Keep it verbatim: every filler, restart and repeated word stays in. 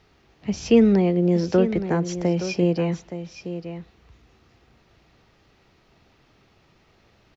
осиное гнездо пятнадцатая серия